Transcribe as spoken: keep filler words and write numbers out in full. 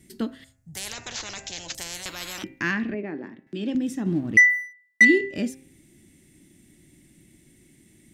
de la persona a quien ustedes le vayan a regalar. Miren, mis amores, y es